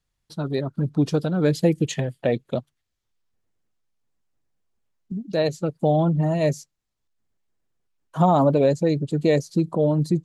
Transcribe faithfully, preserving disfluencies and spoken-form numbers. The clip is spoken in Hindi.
जैसा भी आपने पूछा था ना वैसा ही कुछ है टाइप का। ऐसा कौन है ऐस... हाँ मतलब ऐसा ही कुछ है कि ऐसी कौन सी